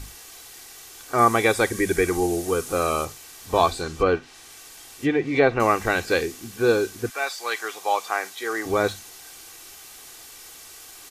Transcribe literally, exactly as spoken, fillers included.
Um, I guess that could be debatable with uh, Boston, but you know, you guys know what I'm trying to say. The the best Lakers of all time, Jerry West.